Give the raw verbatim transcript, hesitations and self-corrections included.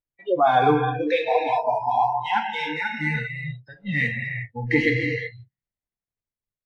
cho bà luôn cái cây bỏ bỏ bỏ bỏ nháp nghe nháp nghe tính nghe ok